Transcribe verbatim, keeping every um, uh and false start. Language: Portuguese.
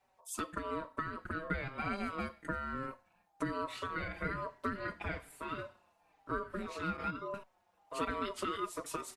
Geralmente sucesso